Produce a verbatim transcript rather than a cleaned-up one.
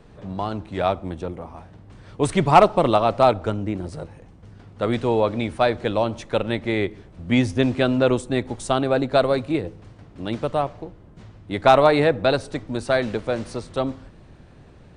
मान की आग में जल रहा है। उसकी भारत पर लगातार गंदी नजर है। तभी तो अग्नि फाइव के लॉन्च करने के बीस दिन के अंदर उसने एक उकसाने वाली कार्रवाई की है। नहीं पता आपको? यह कार्रवाई है बैलिस्टिक मिसाइल डिफेंस सिस्टम